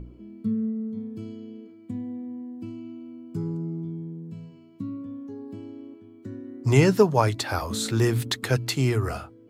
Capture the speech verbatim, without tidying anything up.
Near the White House lived Katira,